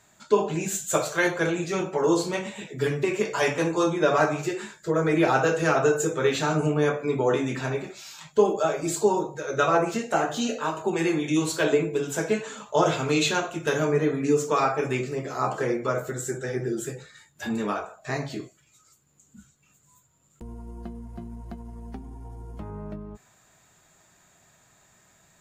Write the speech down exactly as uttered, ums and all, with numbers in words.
तो please subscribe कर लीजिए और पड़ोस में घंटे के आइकन को भी दबा दीजिए। थोड़ा मेरी आदत है, आदत से परेशान हूं मैं अपनी बॉडी दिखाने के, तो इसको दबा दीजिए ताकि आपको मेरे वीडियोस का लिंक मिल सके और हमेशा की तरह मेरे वीडियोस को आकर देखने का आपका एक बार फिर से तहे दिल से धन्यवाद। Thank you.